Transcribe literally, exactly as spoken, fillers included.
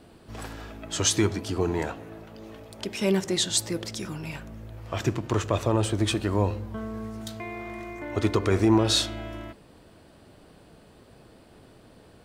Σωστή οπτική γωνία. Και ποια είναι αυτή η σωστή οπτική γωνία? Αυτή που προσπαθώ να σου δείξω κι εγώ. Ότι το παιδί μας